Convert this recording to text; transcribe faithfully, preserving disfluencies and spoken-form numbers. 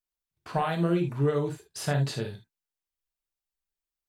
Primary Growth Center.